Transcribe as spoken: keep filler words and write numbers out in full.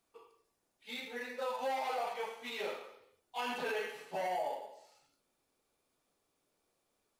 Keep hitting the wall of your fear until it falls.